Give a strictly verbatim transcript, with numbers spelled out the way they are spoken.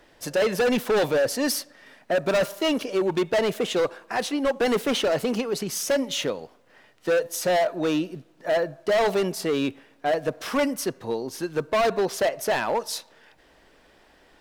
today. There's only four verses, uh, but I think it would be beneficial, actually not beneficial, I think it was essential that uh, we uh, delve into uh, the principles that the Bible sets out